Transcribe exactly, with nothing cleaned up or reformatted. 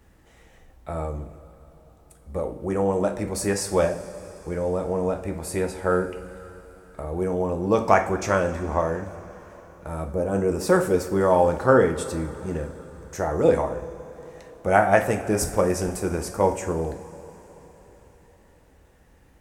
Um, but we don't want to let people see us sweat. We don't let, want to let people see us hurt. Uh, we don't want to look like we're trying too hard. Uh, but under the surface, we're all encouraged to, you know, try really hard. But I, I think this plays into this cultural